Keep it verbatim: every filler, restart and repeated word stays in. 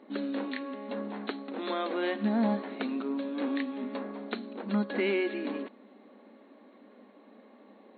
මවනා හිඟුම් නොතේරි